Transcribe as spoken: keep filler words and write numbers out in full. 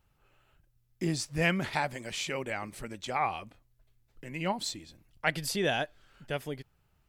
is them having a showdown for the job in the offseason. I can see that. Definitely.